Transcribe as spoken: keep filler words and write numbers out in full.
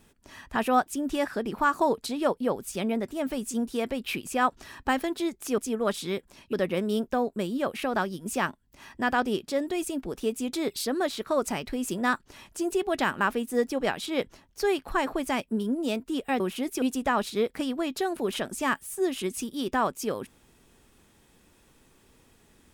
他说，津贴合理化后，只有有钱人的电费津贴被取消，百分之九十落实，有的人民都没有受到影响。那到底针对性补贴机制什么时候才推行呢？经济部长拉菲兹就表示，最快会在明年第二十九，预计到时可以为政府省下四十七亿到九。